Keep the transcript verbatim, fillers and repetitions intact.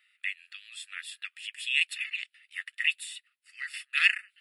Będą znasz dobrzy przyjaciele, jak Tryc, Wulfgar